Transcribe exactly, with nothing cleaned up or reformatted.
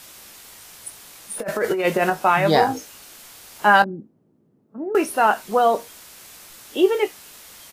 separately identifiable. Yes. Um, I always thought, well, even if